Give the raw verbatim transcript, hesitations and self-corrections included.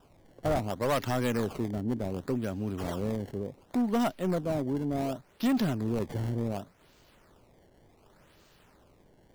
အဲ့ဒါဟာဘဝထားခဲ့တဲ့စေနာမေတ္တာရဲ့တုံ့ပြန်မှုတွေပါပဲဆိုတော့သူကအမတဝေဒနာပြင်းထန်နေတဲ့ကြားတွေက